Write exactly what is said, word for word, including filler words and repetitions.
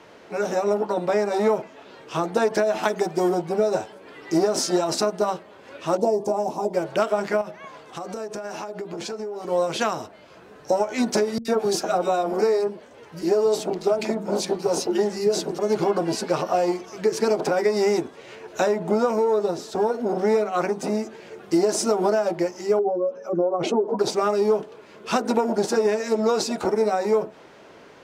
madaxda lagu dhambaynayo hadday tahay xagga dawladnimada iyo siyaasadda hadday tahay xagga dhaqanka hadday tahay xagga bulshada wada noolaanshaha oo intay iyagu is abaamuleen iyadoo sultaankii sultaan Siciid iyo sultaanadii kale dhammaystiga ay iska rab taagan yihiin ay gudahooda soo ururiyeen arrintii iyo sida wanaaga iyo wada noolaansho ku dhisnaanayo haddaba uu dhisay ee loo sii korinayo